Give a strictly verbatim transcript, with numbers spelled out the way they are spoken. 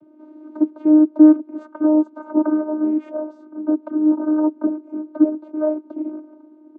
The chapter is closed for renovations. The tour will open in twenty nineteen.